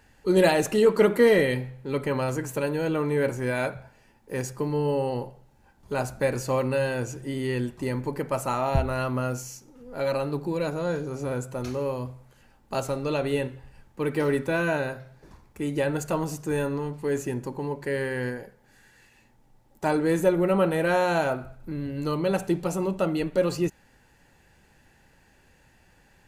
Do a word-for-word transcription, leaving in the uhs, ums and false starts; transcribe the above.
Pues mira, es que yo creo que lo que más extraño de la universidad es como las personas y el tiempo que pasaba nada más agarrando cura, ¿sabes? O sea, estando, pasándola bien. Porque ahorita que ya no estamos estudiando, pues siento como que tal vez de alguna manera mm, no me la estoy pasando tan bien, pero sí